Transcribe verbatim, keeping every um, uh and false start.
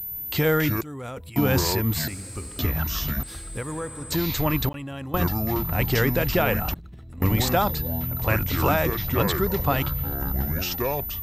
Carried throughout U S M C boot camp. Everywhere Platoon twenty twenty-nine went, I carried that guide on. When we stopped, I planted the flag, unscrewed the pike. When we stopped,